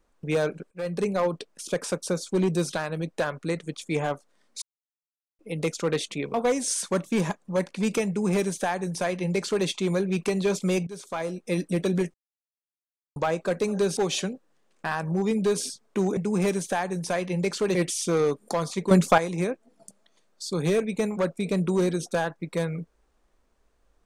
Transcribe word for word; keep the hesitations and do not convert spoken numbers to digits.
we are rendering out successfully this dynamic template which we have index.html. Now guys, what we what we can do here is that inside index.html we can just make this file a little bit by cutting this portion and moving this to do here is that inside index.html its uh, consequent file here. So here we can what we can do here is that we can